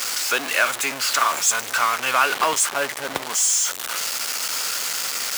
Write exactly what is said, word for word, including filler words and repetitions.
wenn er den Straßenkarneval aushalten muss.